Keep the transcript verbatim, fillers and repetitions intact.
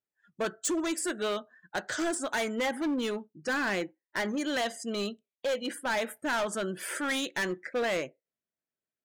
But two weeks ago, a cousin I never knew died, and he left me eighty-five thousand dollars free and clear.